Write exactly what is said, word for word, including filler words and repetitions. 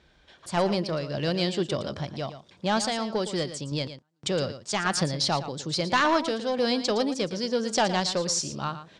财务面只有一个流年数久的朋友，你要善用过去的经验，就有加成的效果出现。大家会觉得说，流年久，温妮姐不是就是叫人家休息吗？